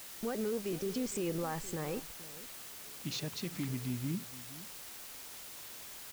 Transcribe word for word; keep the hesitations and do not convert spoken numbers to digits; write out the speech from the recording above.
What movie did you see last night? دیشب چه فیلمی دیدی؟